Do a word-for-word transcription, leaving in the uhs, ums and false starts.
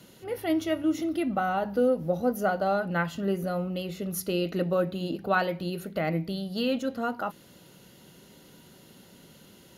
में French revolution के बाद बहुत ज़्यादा nationalism, nation state, liberty, equality, fraternity ये जो था काफ़ी